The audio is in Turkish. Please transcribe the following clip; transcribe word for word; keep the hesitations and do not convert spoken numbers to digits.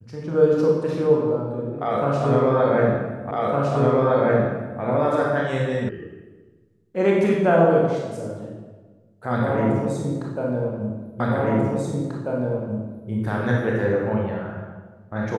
Çünkü böyle çok da şey oldu kanka. Abi Taş ana devri. olarak aynı. Abi Taş ana devri. olarak aynı. Arabalar zaten yenileniyor. Elektrikli araba yok işte sadece. Kanka Lanet benim. olsun ilk kırktan devam. Kanka Lanet benim. olsun ilk kırktan devam. İnternet ve telefon ya. Ben çok